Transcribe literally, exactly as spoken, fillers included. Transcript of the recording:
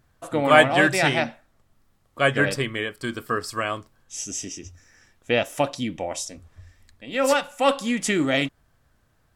going glad on. Your team, have... Glad Go your ahead. team made it through the first round. Yeah, fuck you, Boston. And you know what? Fuck you too, Ray.